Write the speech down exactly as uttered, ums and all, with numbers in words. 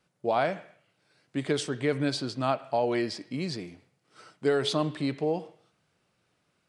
Why? Because forgiveness is not always easy. There are some people